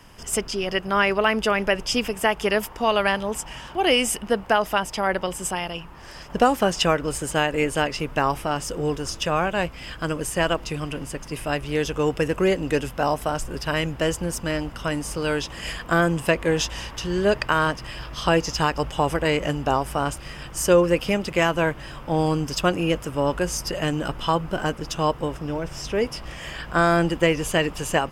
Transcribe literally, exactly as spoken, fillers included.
Situated now. Well, I'm joined by the Chief Executive, Paula Reynolds. What is the Belfast Charitable Society? The Belfast Charitable Society is actually Belfast's oldest charity, and it was set up two hundred sixty-five years ago by the great and good of Belfast at the time, businessmen, councillors and vicars, to look at how to tackle poverty in Belfast. So they came together on the twenty-eighth of August in a pub at the top of North Street, and they decided to set up